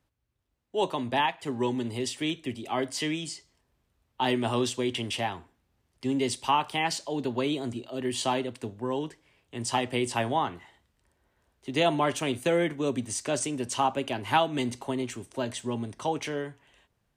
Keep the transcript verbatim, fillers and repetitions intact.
Welcome back to Roman History Through the Art Series. I am your host, Wei-Chun Chow, doing this podcast all the way on the other side of the world in Taipei, Taiwan. Today on March twenty-third, we'll be discussing the topic on how mint coinage reflects Roman culture,